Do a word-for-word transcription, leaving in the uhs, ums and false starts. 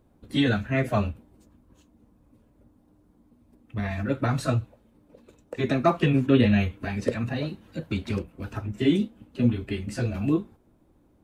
chia làm hai phần và rất bám sân. Khi tăng tốc trên đôi giày này, bạn sẽ cảm thấy ít bị trượt và thậm chí trong điều kiện sân ẩm ướt